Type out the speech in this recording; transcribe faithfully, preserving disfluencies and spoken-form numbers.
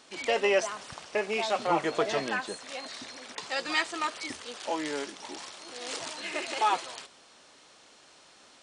I wtedy jest pewniejsza praca. Drugie pociągnięcie. To będą miała same odciski. Ojejku.